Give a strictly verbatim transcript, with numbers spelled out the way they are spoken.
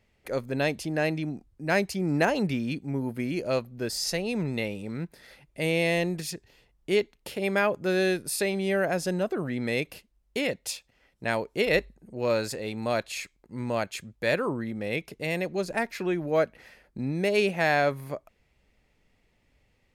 of the nineteen ninety, nineteen ninety movie of the same name, and it came out the same year as another remake, It. Now, It was a much, much better remake, and it was actually what may have